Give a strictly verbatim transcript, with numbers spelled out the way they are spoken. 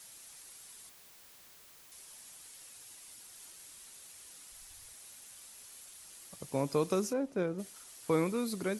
Com toda certeza. Foi um dos grandes